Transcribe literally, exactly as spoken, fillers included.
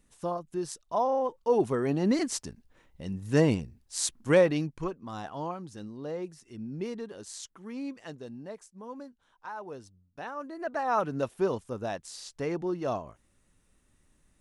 thought this all over in an instant, and then, spreading put my arms and legs, emitted a scream, and the next moment I was bounding about in the filth of that stable yard.